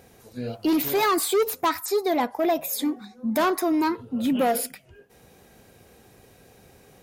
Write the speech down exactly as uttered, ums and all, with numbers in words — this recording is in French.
Il fait ensuite partie de la collection d'Antonin Dubosc.